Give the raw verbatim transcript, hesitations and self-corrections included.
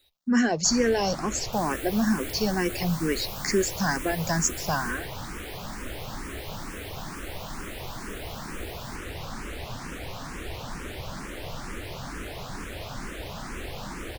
มหาวิทยาลัยออกซฟอร์ดและมหาวิทยาลัยเคมบริดจ์คือสถาบันการศึกษา